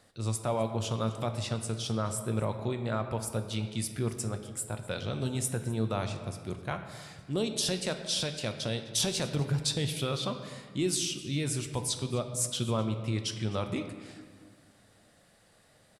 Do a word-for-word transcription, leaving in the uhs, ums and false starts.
Została ogłoszona w dwa tysiące trzynastym roku i miała powstać dzięki zbiórce na Kickstarterze. No niestety nie udała się ta zbiórka. No i trzecia, trzecia, część, trzecia druga część, przepraszam, jest, jest już pod skrzydła, skrzydłami T H Q Nordic.